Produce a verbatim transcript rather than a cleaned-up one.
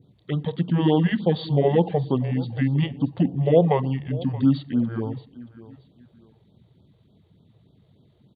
And particularly for smaller companies, they need to put more money into these areas.